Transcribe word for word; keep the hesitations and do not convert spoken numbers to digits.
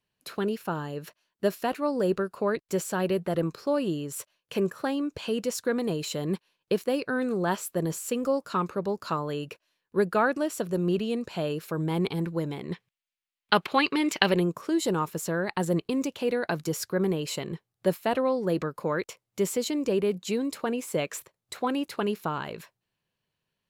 twenty-five. The Federal Labor Court decided that employees can claim pay discrimination if they earn less than a single comparable colleague, regardless of the median pay for men and women. Appointment of an inclusion officer as an indicator of discrimination. The Federal Labor Court, decision dated June twenty-sixth, twenty twenty-five.